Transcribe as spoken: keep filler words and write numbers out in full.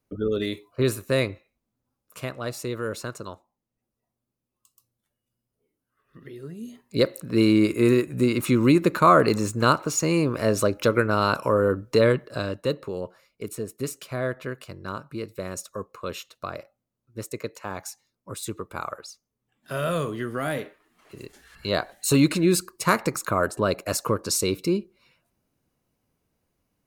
ability. Here's the thing. Can't Lifesaver or Sentinel. Really? Yep. The, it, the if you read the card, it is not the same as like Juggernaut or Dare, uh, Deadpool. It says this character cannot be advanced or pushed by mystic attacks or superpowers. Oh, you're right. It, yeah. So you can use tactics cards like Escort to Safety.